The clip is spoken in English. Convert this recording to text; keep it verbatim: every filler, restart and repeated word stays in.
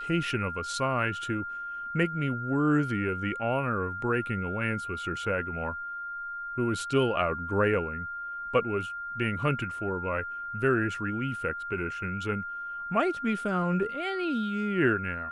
expectation of a size to make me worthy of the honor of breaking a lance with Sir Sagamore, who was still out grailing, but was being hunted for by various relief expeditions, and might be found any year now.